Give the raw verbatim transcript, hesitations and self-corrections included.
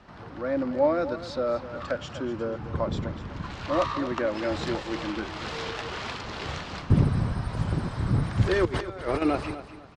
Random wire that's uh, attached to the kite string. Alright, here we go, we're going to see what we can do. There we go, I don't know if you